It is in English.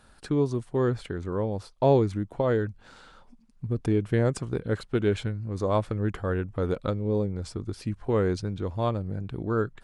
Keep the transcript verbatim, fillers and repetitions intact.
Tools of foresters are almost always required, but the advance of the expedition was often retarded by the unwillingness of the sepoys and Johanna men to work.